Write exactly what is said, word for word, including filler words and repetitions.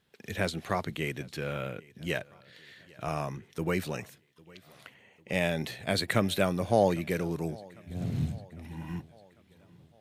it hasn't propagated uh, yet, um, the wavelength. And as it comes down the hall, you get a little